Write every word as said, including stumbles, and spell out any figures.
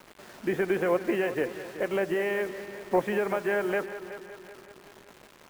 દિવસે દિવસે વધતી જાય છે. એટલે જે પ્રોસિજરમાં જે લેફ્ટ